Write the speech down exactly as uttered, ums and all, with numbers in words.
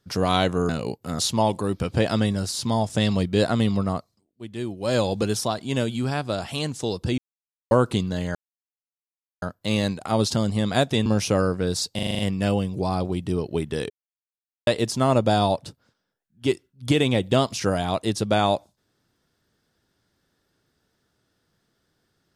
drive or you know, a small group of people. I mean, a small family bit. I mean, we're not, we do well, but it's like, you know, you have a handful of people working there. And I was telling him at the end of our service and knowing why we do what we do. It's not about get, getting a dumpster out. It's about